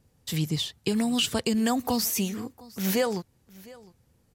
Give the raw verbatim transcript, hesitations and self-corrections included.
vídeos. Eu não, os ve- eu não consigo vê-lo.